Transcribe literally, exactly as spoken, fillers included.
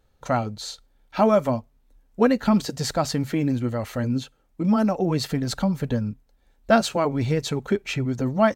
crowds. However, when it comes to discussing feelings with our friends, we might not always feel as confident. That's why we're here to equip you with the right